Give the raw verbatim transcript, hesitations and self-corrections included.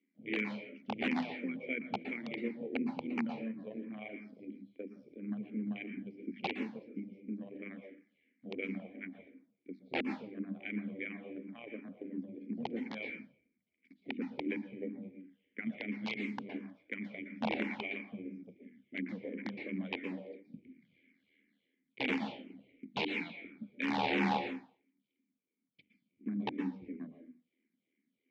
Wir, die gehen auch Vollzeit sozusagen die Woche und ihnen dauernd sonntags und das in manchen Gemeinden bis zu vier Gottesdiensten sonntags oder noch einfach das Gute, dass man dann einmal im Jahr eine Phase hat, wo man so ein bisschen runterfährt. Ich habe die letzten Wochen ganz, ganz wenig gemacht, ganz, ganz viel geschlafen. Mein Körper auf jeden Fall mal gebraucht. Genau. Ich, äh, mein Lieblingsthema.